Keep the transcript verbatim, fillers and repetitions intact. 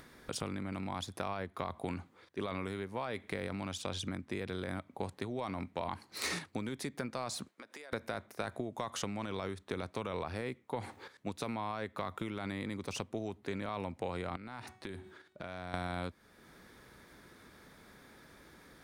Se oli nimenomaan sitä aikaa, kun tilanne oli hyvin vaikea ja monessa asiassa mentiin edelleen kohti huonompaa. Mutta nyt sitten taas me tiedetään, että tämä Q kaksi on monilla yhtiöillä todella heikko, mutta samaan aikaan kyllä, niin, niin kuin tuossa puhuttiin, niin aallonpohja on nähty. Ää,